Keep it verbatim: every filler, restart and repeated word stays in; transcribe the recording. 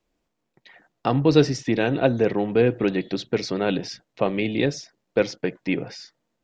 Ambos asistirán al derrumbe de proyectos personales, familias, perspectivas.